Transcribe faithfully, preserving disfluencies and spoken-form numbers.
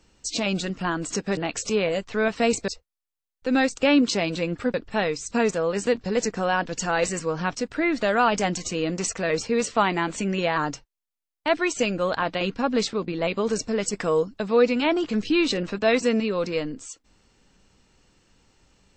change and plans to put next year through a Facebook. The most game-changing proposal is that political advertisers will have to prove their identity and disclose who is financing the ad. Every single ad they publish will be labeled as political, avoiding any confusion for those in the audience.